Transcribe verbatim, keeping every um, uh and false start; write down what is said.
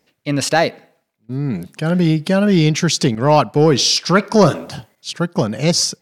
in the state. Mm, gonna be gonna be interesting, right, boys? Strickland, Strickland, S